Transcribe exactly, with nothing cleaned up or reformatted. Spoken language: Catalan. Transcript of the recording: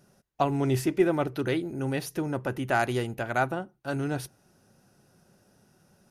El municipi de Martorell només té una petita àrea integrada en un espai natural.